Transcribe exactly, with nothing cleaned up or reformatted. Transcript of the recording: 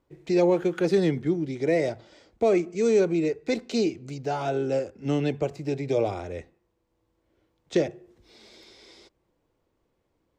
ti dà qualche occasione in più, ti crea. Poi io voglio capire perché Vidal non è partito titolare. Cioè,